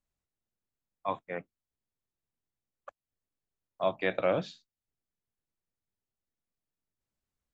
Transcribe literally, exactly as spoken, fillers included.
Oke, oke terus?